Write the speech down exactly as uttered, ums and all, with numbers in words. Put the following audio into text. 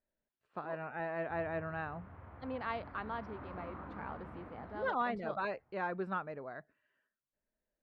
I don't. I. I. I don't know. I mean, I. I'm not taking my child to see Santa. No, I know. I. Yeah, I was not made aware.